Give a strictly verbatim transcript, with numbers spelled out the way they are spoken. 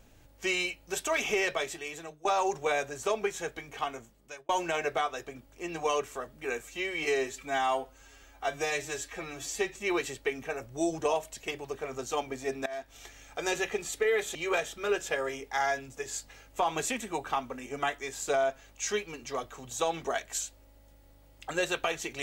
The, the story here basically is in a world where the zombies have been kind of, they're well known about, they've been in the world for you know, a few years now, and there's this kind of city which has been kind of walled off to keep all the kind of the zombies in there, and there's a conspiracy, U S military and this pharmaceutical company who make this uh, treatment drug called Zombrex, and there's a basically